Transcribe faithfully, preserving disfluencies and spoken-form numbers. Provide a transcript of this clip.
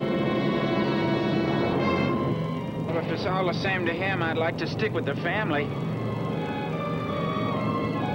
Well, if it's all the same to him, I'd like to stick with the family.